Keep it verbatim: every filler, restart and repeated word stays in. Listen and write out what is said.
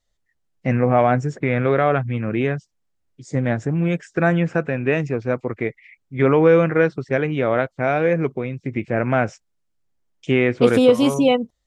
en los avances que han logrado las minorías y se me hace muy extraño esa tendencia, o sea, porque yo lo veo en redes sociales y ahora cada vez lo puedo identificar más, que Es sobre que yo sí todo, siento.